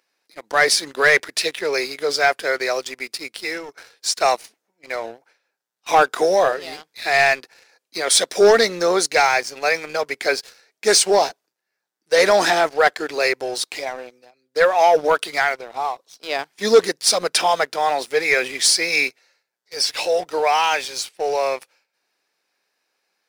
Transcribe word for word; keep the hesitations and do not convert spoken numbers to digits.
you know, Bryson Gray particularly, he goes after the L G B T Q stuff, you know, hardcore, yeah. and you know, supporting those guys and letting them know, because guess what? They don't have record labels carrying them. They're all working out of their house. Yeah. If you look at some of Tom McDonald's videos, you see his whole garage is full of